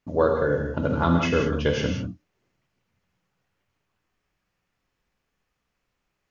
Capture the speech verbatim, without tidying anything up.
worker, and an amateur magician.